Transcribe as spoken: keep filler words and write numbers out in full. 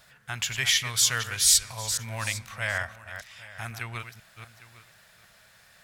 and traditional service of morning prayer. And there will